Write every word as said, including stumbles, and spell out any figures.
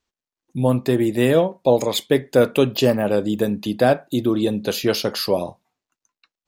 Montevideo pel respecte a tot gènere d'identitat i d'orientació sexual.